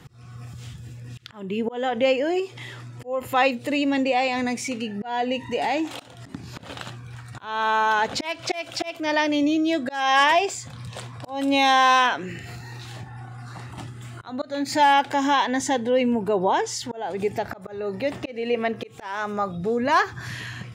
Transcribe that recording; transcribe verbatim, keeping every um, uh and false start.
Oh, di wala di ay uy. four five three man di ay ang nagsigig balik di ay. Ah, uh, check check check na lang ni ninyo guys. Onya. Ambot unsa kaha na sa droy mo gawas, wala gyud ta kabalog gyud kay dili man kita magbula.